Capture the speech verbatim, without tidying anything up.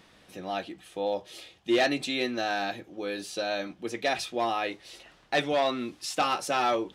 Anything like it before. The energy in there was um, was I guess why everyone starts out